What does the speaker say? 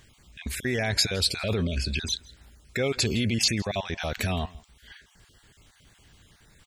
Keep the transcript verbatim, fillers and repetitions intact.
and free access to other messages, go to E B C Raleigh dot com.